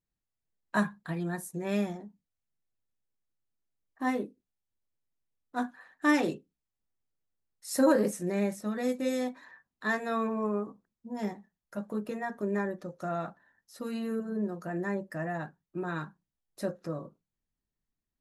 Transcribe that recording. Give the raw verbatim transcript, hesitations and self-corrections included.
あ、ありますね。はい。あ、はい。そうですね。それで、あの、ね、学校行けなくなるとか、そういうのがないから、まあ、ちょっと